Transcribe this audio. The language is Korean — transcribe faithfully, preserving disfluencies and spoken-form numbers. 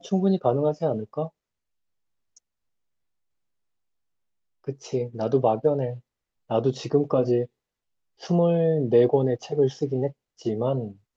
충분히 가능하지 않을까? 그치. 나도 막연해. 나도 지금까지 스물네 권의 책을 쓰긴 했지만,